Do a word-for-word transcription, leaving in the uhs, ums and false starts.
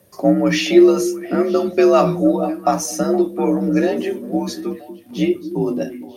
com mochilas andam pela rua passando por um grande busto de Buda.